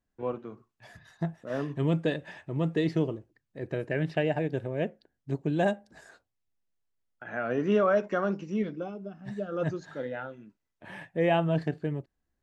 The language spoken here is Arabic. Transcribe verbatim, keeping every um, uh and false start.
برضه. فاهم. اما انت اما انت ايه شغلك؟ انت ما بتعملش اي حاجه غير هوايات دي كلها؟ هي دي هوايات كمان كتير؟ لا ده حاجة لا تذكر يا عم. ايه يا عم اخر فيلم